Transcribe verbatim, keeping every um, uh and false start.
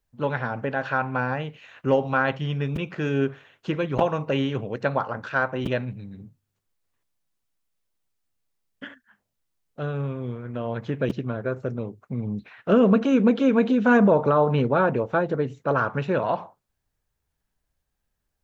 โรงอาหารเป็นอาคารไม้ ลมมาทีหนึ่งนี่คือคิดว่าอยู่ห้องดนตรี โอ้โฮ จังหวะหลังคาตีกัน อื้อฮือ เออ เนาะ คิดไปคิดมาก็สนุก อืม เออ เมื่อกี้ เมื่อกี้ เมื่อกี้ฝ้ายบอกเรานี่ว่า เดี๋ยวฝ้ายจะไป ส ตลาดไม่ใช่เหรอ?